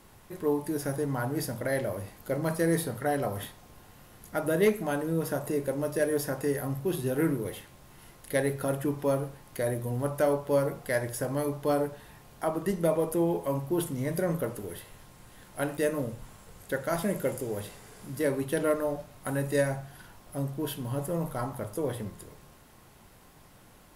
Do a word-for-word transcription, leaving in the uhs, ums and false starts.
પ્રવૃત્તિઓ સાથે માનવી સંકળાયેલા હોય, કર્મચારીઓ સંકળાયેલા હોય છે. આ દરેક માનવીઓ સાથે, કર્મચારીઓ સાથે અંકુશ જરૂરી હોય છે. ક્યારેક ખર્ચ ઉપર, ક્યારેક ગુણવત્તા ઉપર, ક્યારેક સમય ઉપર, આ બધી જ બાબતો અંકુશ નિયંત્રણ કરતું હોય છે અને તેનું ચકાસણી કરતું હોય છે, જ્યાં વિચલનો અને ત્યાં અંકુશ મહત્ત્વનું કામ કરતો હોય છે મિત્રો.